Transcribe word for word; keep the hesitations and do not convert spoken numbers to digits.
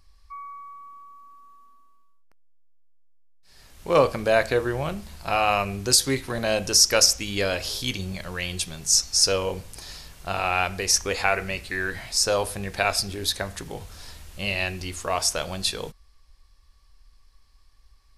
Welcome back, everyone. Um, this week we're going to discuss the uh, heating arrangements. So uh, basically how to make yourself and your passengers comfortable and defrost that windshield.